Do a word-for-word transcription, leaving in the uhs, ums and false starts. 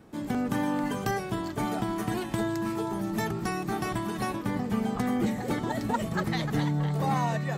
哇，这